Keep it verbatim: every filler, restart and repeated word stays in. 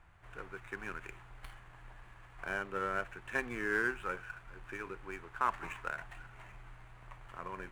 of the community. And uh, after ten years, I, I feel that we've accomplished that. Not only